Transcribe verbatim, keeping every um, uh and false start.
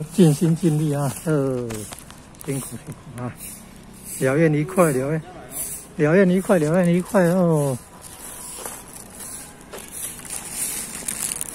尽心尽力啊！呃，辛苦辛苦啊！了愿愉快，了愿，了愿愉快，了愿愉快哦！